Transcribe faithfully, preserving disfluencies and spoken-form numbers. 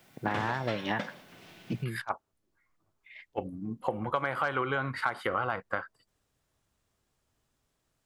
นะอะไรเงี้ยครับผมผมก็ไม่ค่อยรู้เรื่องชาเขียวเท่าไหร่แต่